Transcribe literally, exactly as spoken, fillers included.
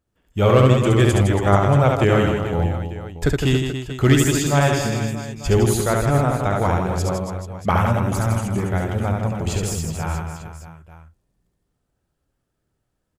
여러 민족의 종교가 혼합되어 있고 특히 그리스 신화의 신 제우스가 태어났다고 알려져 많은 우상 숭배가 일어났던 곳이었습니다.